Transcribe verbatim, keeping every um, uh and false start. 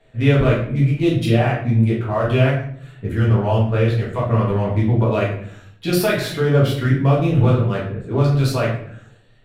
And you have like, you can get jacked, you can get carjacked if you're in the wrong place and you're fucking around with the wrong people. But like, just like straight up street mugging wasn't like this. It wasn't just like,